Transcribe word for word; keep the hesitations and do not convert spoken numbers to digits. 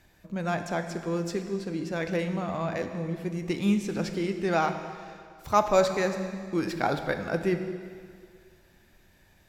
Men nej tak til både tilbudsaviser, reklamer og alt muligt, fordi det eneste, der skete, det var fra postkassen ud i skraldespanden, og det